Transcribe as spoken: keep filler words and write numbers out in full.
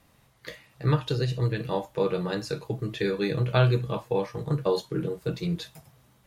Er machte sich um den Aufbau der Mainzer Gruppentheorie und Algebra-Forschung und Ausbildung verdient.